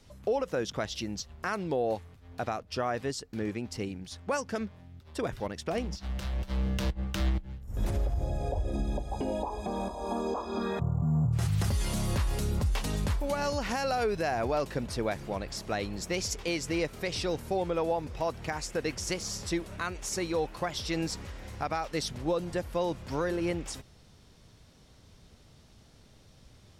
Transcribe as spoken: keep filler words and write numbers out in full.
All of those questions and more about drivers moving teams. Welcome to F one Explains. Well, hello there. Welcome to F one Explains. This is the official Formula One podcast that exists to answer your questions about this wonderful, brilliant